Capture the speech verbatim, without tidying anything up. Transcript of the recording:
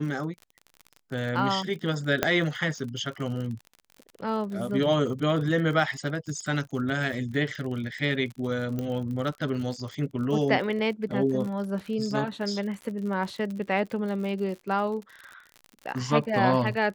مهم أوي، آآ مش آه. ليكِ بس ده لأي محاسب بشكل عمومي. آه آآ بالضبط. بيقعد بيقعد يلِم بقى حسابات السنة كلّها، الداخل واللي خارج وم مرتّب الموظفين كلّهم، والتأمينات بتاعة هو الموظفين بقى عشان بالضبط. بنحسب المعاشات بتاعتهم لمّا ييجوا يطلعوا، ده بالضبط حاجة آه. حاجة